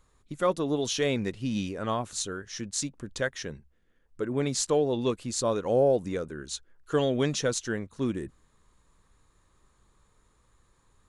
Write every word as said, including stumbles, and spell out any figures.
He felt a little shame that he, an officer, should seek protection, but when he stole a look he saw that all the others, Colonel Winchester included,